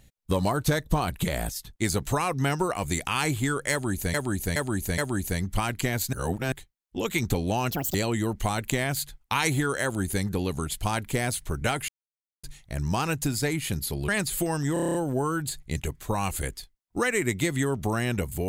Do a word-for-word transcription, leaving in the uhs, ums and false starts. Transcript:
The Martech Podcast is a proud member of the I Hear Everything, Everything, Everything, Everything Podcast Network. Looking to launch or scale your podcast? I Hear Everything delivers podcast production and monetization solutions. Transform your words into profit. Ready to give your brand a voice?